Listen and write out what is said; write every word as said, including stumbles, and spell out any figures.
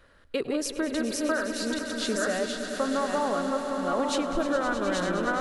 It was produced first, she said, from Norvala, when she put her arm around him.